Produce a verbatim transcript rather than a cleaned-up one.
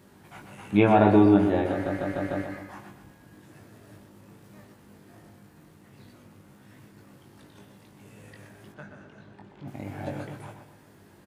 ये हमारा दोस्त बन जाएगा।